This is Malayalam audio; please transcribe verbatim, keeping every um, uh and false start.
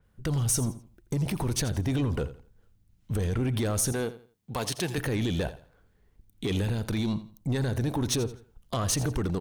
അടുത്ത മാസം എനിക്ക് കുറച്ച് അതിഥികളുണ്ട്. വേറൊരു ഗ്യാസിന് ബജറ്റ് എന്റെ കയ്യിലില്ല. എല്ലാ രാത്രിയും ഞാൻ അതിനെക്കുറിച്ച് ആശങ്കപ്പെടുന്നു.